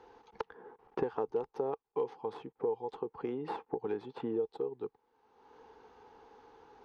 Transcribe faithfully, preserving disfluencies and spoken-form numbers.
Teradata offre un support entreprise pour les utilisateurs de